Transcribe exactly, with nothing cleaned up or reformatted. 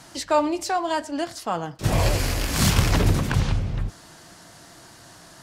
Ze komen niet zomaar uit de lucht vallen.